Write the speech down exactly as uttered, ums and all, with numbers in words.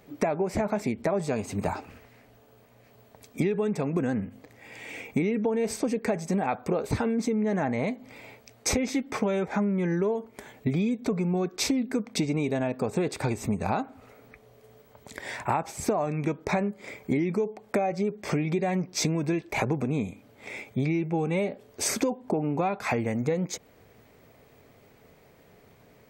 있다고 생각할 수 있다고 주장했습니다. 일본 정부는 일본의 수소주가 지수는 앞으로 삼십 년 안에 칠십 퍼센트의 확률로 리히터 규모 칠 급 지진이 일어날 것으로 예측하겠습니다. 앞서 언급한 일곱 가지 불길한 징후들 대부분이 일본의 수도권과 관련된